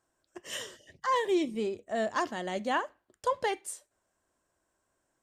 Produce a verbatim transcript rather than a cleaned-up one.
Arrivé euh, à Malaga, tempête.